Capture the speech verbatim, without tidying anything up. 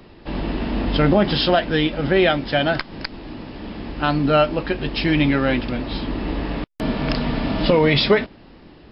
So I'm going to select the V antenna and uh, look at the tuning arrangements. So we switch